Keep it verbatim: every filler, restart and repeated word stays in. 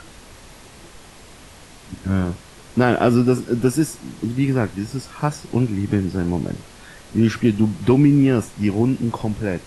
Ja. Nein, also das, das ist, wie gesagt, das ist Hass und Liebe in seinem Moment. Dieses Spiel, du dominierst die Runden komplett.